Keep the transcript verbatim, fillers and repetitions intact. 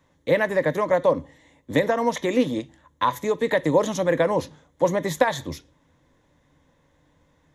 έναντι δεκατρείων κρατών. Δεν ήταν όμως και λίγοι αυτοί οι οποίοι κατηγόρησαν τους Αμερικανούς πως με τη στάση τους